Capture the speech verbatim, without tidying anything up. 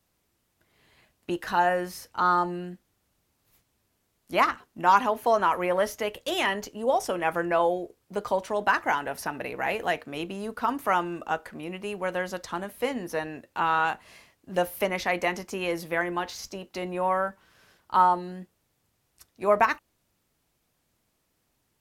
Because, um, yeah, not helpful, not realistic. And you also never know the cultural background of somebody, right? Like maybe you come from a community where there's a ton of Finns and uh, the Finnish identity is very much steeped in your, um, your background.